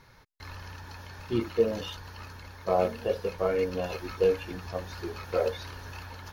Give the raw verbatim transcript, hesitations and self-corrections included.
He finished by testifying that redemption comes through Christ.